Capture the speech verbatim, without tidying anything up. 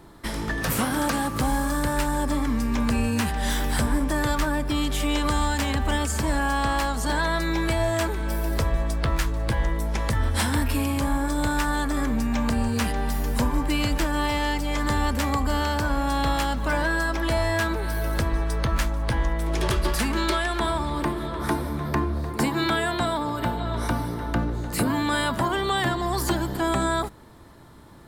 Водопадами отдавать ничего не прося взамен, океанами убегая ненадолго от проблем. Ты мое море, ты мое море, ты моя боль, моя музыка.